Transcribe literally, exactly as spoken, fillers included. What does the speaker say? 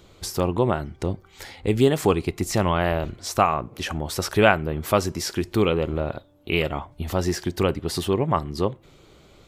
questo argomento, e viene fuori che Tiziano è, sta, diciamo, sta scrivendo in fase di scrittura del, era in fase di scrittura di questo suo romanzo,